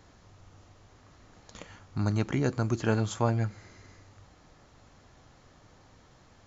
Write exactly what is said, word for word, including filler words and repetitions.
мне приятно быть рядом с вами